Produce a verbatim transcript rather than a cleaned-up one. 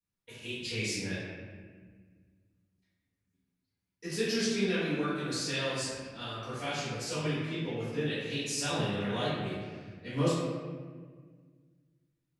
I hate chasing it. It's interesting that we work in a sales uh, profession, but so many people within it hate selling and are like me. And most